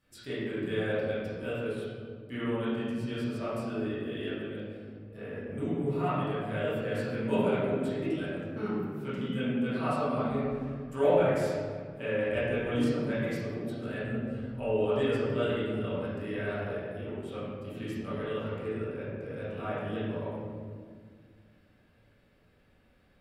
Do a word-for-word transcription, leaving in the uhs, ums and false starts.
skægget, det er, at adfærdsbiologerne, de, de siger så samtidig, at øh, nu, nu har vi den her adfærd, så den må være god til et eller andet. Mm. Fordi den, den har så mange drawbacks, øh, at den må ligesom være ekstra god til noget andet. Og, og det er så bred enighed om, at det er øh, jo, som de fleste nok allerede har gættet, at, at lege hjælper om.